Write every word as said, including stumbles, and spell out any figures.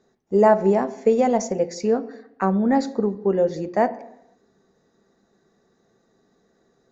L'àvia feia la selecció amb una escrupolositat